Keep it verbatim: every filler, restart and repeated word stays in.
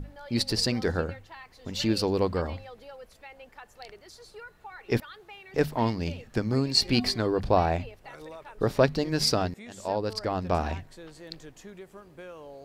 used to sing to her when she was a little girl. If, if only the moon speaks no reply, reflecting the sun and all that's gone by.